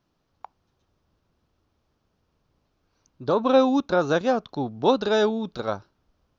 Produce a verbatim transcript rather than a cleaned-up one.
доброе утро зарядку бодрое утро